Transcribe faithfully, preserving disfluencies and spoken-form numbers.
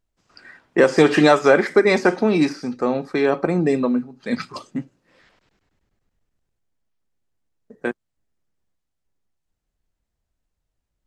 E assim, eu tinha zero experiência com isso, então fui aprendendo ao mesmo tempo.